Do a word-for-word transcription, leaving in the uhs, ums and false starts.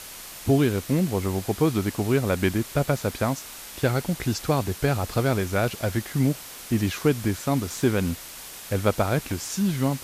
Pour y répondre, je vous propose de découvrir la B D Papa Sapiens, qui raconte l'histoire des pères à travers les âges avec humour et les chouettes dessins de Sévanie. Elle va paraître le six juin